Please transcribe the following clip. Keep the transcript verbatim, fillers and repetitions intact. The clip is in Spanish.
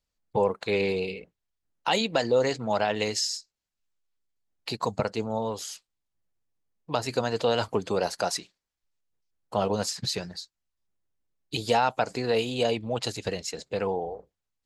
porque hay valores morales que compartimos básicamente todas las culturas, casi, con algunas excepciones. Y ya a partir de ahí hay muchas diferencias, pero